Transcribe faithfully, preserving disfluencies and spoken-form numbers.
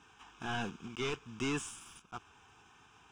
uh, get this